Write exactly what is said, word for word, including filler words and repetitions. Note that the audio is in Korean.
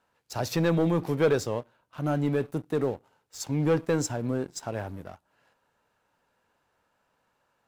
자신의 몸을 구별해서 하나님의 뜻대로 성별된 삶을 살아야 합니다.